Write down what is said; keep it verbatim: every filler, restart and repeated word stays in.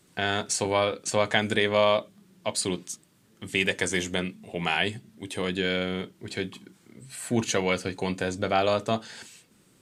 Szóval, szóval Kandreva abszolút védekezésben homály, úgyhogy, úgyhogy furcsa volt, hogy Conte ezt bevállalta.